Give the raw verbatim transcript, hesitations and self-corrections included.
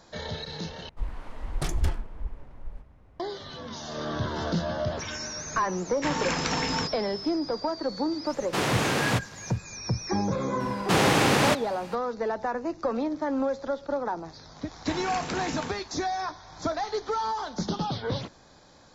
Antena tres, en el ciento cuatro punto tres. Hoy a las dos de la tarde comienzan nuestros programas. Can you all place a big chair for Eddie Grant? Come on.